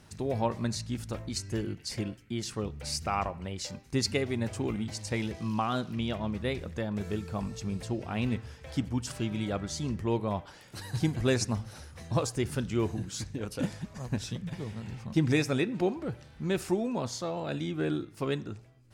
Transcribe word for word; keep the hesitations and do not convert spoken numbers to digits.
store hold, men skifter i stedet til Israel Startup Nation. Det skal vi naturligvis tale meget mere om i dag, og dermed velkommen til mine to egne kibbutz-frivillige appelsinplukkere, Kim Plesner og Stefan Djurhus. Jo tak. Kim Plesner lidt en bombe med Froome, og så alligevel forventet.